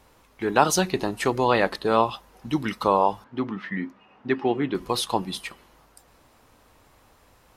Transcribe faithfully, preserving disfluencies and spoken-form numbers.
Le Larzac est un turboréacteur double corps double flux dépourvu de post-combustion.